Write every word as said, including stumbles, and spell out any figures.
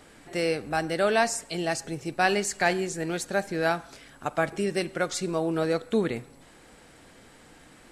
de banderolas en las principales calles de nuestra ciudad a partir del próximo uno de octubre.